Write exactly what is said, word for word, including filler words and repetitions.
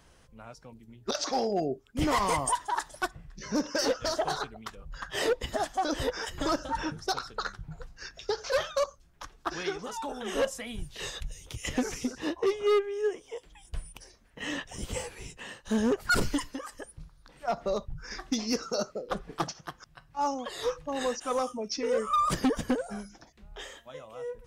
Nah, it's gonna be me. Let's go! Nah! It's closer to me though. It's closer to me. Wait, let's go with Sage! He can't be, he can't be, he can't be, he can't be. Yo, yo. Oh, I almost fell off my chair. Why y'all laughing?